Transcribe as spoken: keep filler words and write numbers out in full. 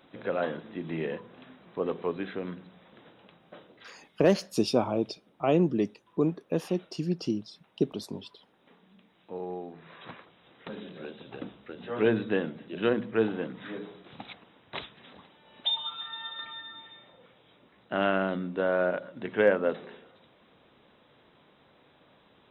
Alliance C D A for the position. Rechtssicherheit, Einblick und Effektivität gibt es nicht. Of President, President, President yes. Joint President. Yes. And uh, declare that